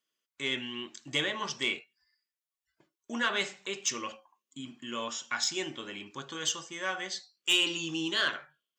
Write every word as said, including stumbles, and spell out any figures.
eh, debemos de, una vez hechos los, los asientos del impuesto de sociedades, eliminar